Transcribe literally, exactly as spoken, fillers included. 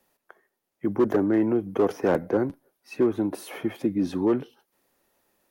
Yewwi-d amaynut ddurt iɛeddan s yiwet n tesfift i yezwel.